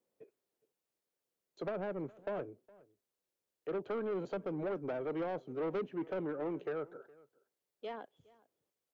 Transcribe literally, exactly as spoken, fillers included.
It's about having fun. It'll turn you into something more than that. It'll be awesome. It'll eventually become your own character. Yes.